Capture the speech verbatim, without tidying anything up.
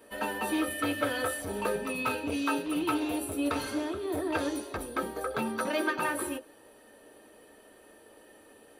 Sisi bersih Sirjayanti. Terima kasih.